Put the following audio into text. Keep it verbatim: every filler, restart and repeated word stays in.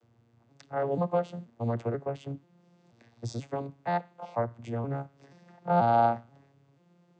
All right, one more question, one more Twitter question. This is from at Harp Jonah. Uh,